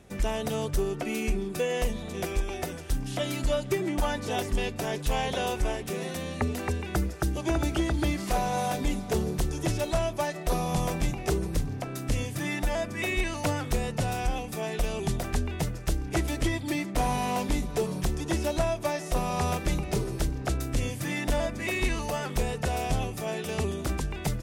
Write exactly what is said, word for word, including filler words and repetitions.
I no go be in vain. So you go give me one chance, make I try love again. Oh baby, give me permission to this your love I commit to. If it not be you, I'm better off I love. If you give me permission to this your love I submit to. If it not be you, I'm better off I love.